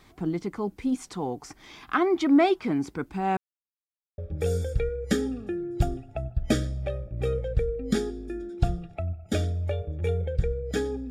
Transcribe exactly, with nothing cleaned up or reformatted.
political peace talks, and Jamaicans prepare